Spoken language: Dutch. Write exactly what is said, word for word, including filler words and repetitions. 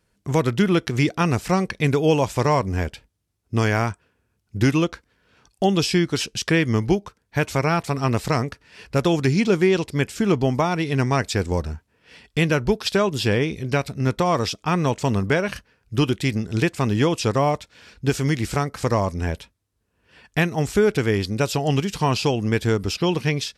wordt het duidelijk wie Anne Frank in de oorlog verraden heeft. Nou ja, duidelijk. Onderzoekers schreven een boek, Het verraad van Anne Frank, dat over de hele wereld met vuile bombardie in de markt zet worden. In dat boek stelden zij dat notaris Arnold van den Berg, door de tijden lid van de Joodse Raad, de familie Frank verraden heeft. En om voor te wezen dat ze onderuit gaan zullen met hun beschuldigings,